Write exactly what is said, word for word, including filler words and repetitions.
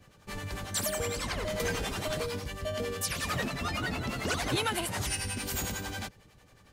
今です。